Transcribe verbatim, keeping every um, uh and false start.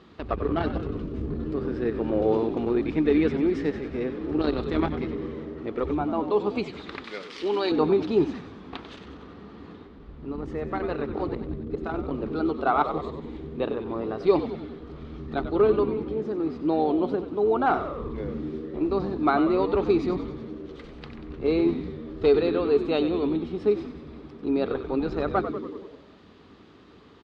Para Ronaldo. Entonces, eh, como, como dirigente de Villa San Luis, es eh, uno de los temas que me preocupa. Me han mandado dos oficios, uno del dos mil quince, en donde CEDEPAL me responde que estaban contemplando trabajos de remodelación. Transcurrió el dos mil quince, no, no, se, no hubo nada. Entonces mandé otro oficio en febrero de este año, dos mil dieciséis, y me respondió CEDEPAL.